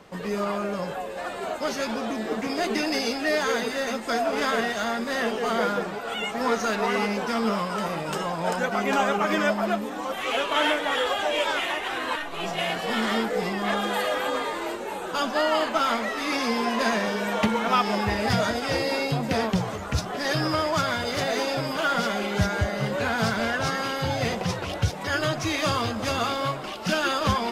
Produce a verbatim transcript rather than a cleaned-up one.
bí ọlọ wọ́n ṣe gbùdùgbùdù méje ní ilé ayé pẹ̀lú yàrá mẹ́fà tí wọ́n sàlẹ̀ jọ́nà ẹ̀rọ bí ọlọ. Afọwọ́bà fi ilẹ̀ ilẹ̀ ayé jẹ́ ẹ má wáyé má yà ẹ̀dá ara yẹ ẹran tí ọjọ́ jẹ́ ọ̀.